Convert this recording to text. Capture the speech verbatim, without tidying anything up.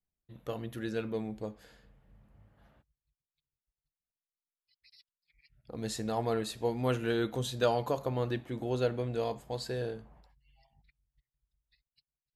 parmi tous les albums ou pas? Ah, mais c'est normal aussi. Pour moi, je le considère encore comme un des plus gros albums de rap français. euh.